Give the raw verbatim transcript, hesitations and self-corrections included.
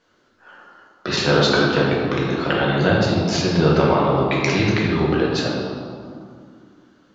Після розкриття підпільних організацій сліди отамана Луки-Клітки губляться.